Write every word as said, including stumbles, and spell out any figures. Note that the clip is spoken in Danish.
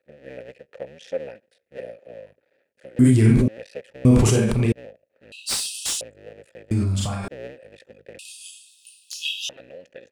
man kan komme så langt med at forøge hjælpe seks hundrede procent på nettet. Og videre ved frivilligheden, at vi skulle med det.